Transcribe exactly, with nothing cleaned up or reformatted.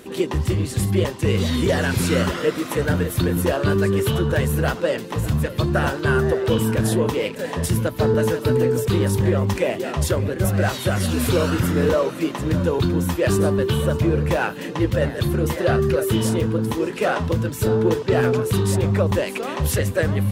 Kiedy dzień już spięty, jaram się. Edycja nawet specjalna, tak jest tutaj z rapem. Pozycja fatalna, to Polska człowiek. Czysta fantazja, dlatego zbijasz piątkę. Ciągle sprawdzasz, wysłowic, melowit. My to upustwiasz nawet za biurka. Nie będę frustrat, klasycznie podwórka. Potem suburbia, klasycznie kotek. Przestań mnie